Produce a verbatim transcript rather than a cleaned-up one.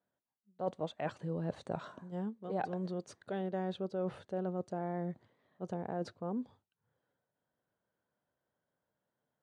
Dat was echt heel heftig. Ja, want, ja. want wat kan je daar eens wat over vertellen wat daar, wat daar uitkwam?